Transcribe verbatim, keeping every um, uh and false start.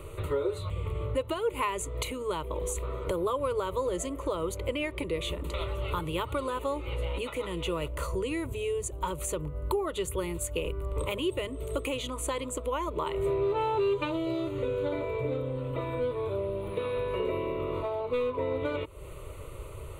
Pros? The boat has two levels. The lower level is enclosed and air-conditioned. On the upper level, you can enjoy clear views of some gorgeous landscape and even occasional sightings of wildlife.